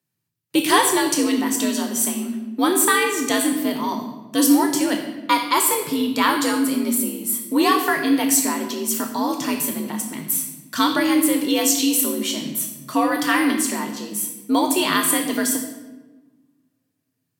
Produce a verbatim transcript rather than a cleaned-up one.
Because no two investors are the same, one size doesn't fit all. There's more to it. At S and P Dow Jones Indices, we offer index strategies for all types of investments, comprehensive E S G solutions, core retirement strategies, multi-asset diversification.